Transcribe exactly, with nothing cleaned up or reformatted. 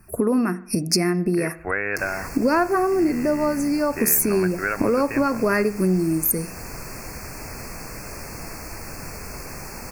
kuluma ejjambiya gwavaamu n'eddoboozi ly'okusiiya olw'okuba gwali gunyiize.